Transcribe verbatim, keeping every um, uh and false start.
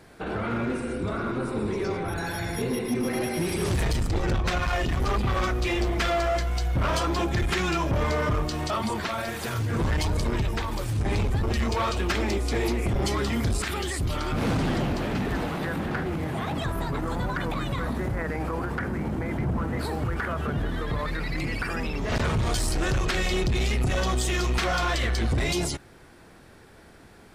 Promise, mama's gonna be alright. And if you ask me, I just wanna buy you a mockingbird. I'ma give you the world. I'ma buy a diamond ring for you. I'ma sing for you all the winning things. For you to see a smile. When the whole world rest their head and go to sleep, maybe one day we'll wake up and this will all just be a dream. Little baby, don't you cry. Everything's